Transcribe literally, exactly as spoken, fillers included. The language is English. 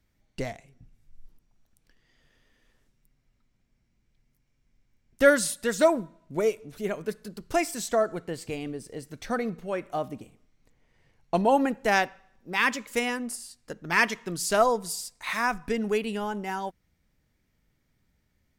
day. There's there's no way, you know, the, the place to start with this game is, is the turning point of the game. A moment that Magic fans, that the Magic themselves have been waiting on now